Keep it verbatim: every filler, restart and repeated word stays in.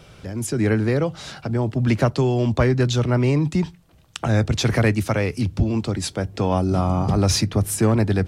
A dire il vero, abbiamo pubblicato un paio di aggiornamenti eh, per cercare di fare il punto rispetto alla, alla situazione delle